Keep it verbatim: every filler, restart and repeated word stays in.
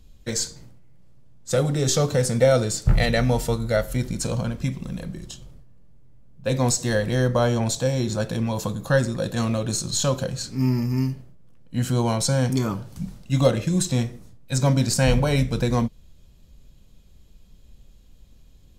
Say we did a showcase in Dallas and that motherfucker got fifty to a hundred people in that bitch. They gonna scare at everybody on stage like they motherfucking crazy, like they don't know this is a showcase. Mm-hmm. You feel what I'm saying? Yeah. You go to Houston, it's gonna be the same way, but they're gonna